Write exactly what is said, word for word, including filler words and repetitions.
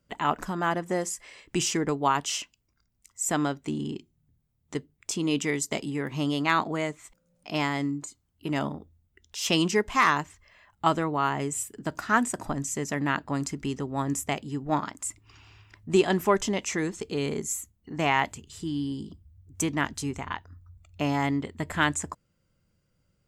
outcome out of this, be sure to watch some of the the teenagers that you're hanging out with and, you know, change your path. Otherwise, the consequences are not going to be the ones that you want. The unfortunate truth is that he did not do that. And the consequence